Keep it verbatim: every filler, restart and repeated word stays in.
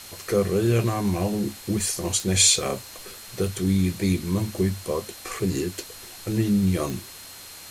gyrru yn aml wythnos nesaf, dydw i ddim yn gwybod pryd yn union.